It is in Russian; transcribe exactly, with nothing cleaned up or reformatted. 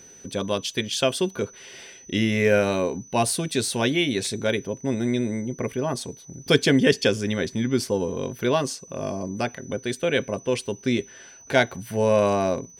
У тебя двадцать четыре часа в сутках, и э, по сути своей, если говорить, вот, ну, не, не про фриланс, вот, то, чем я сейчас занимаюсь, не люблю слово фриланс, э, да, как бы это история про то, что ты как в